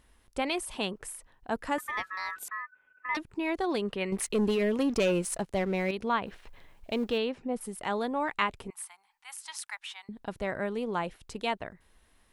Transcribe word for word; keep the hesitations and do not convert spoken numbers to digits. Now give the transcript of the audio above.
Dennis Hanks, a cousin of Nancy, lived near the Lincolns in the early days of their married life and gave Missus Eleanor Atkinson this description of their early life together.